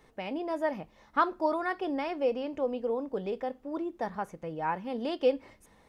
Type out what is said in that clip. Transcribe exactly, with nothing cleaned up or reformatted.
पैनी नजर है। हम कोरोना के नए वेरिएंट ओमिक्रॉन को लेकर पूरी तरह से तैयार हैं, लेकिन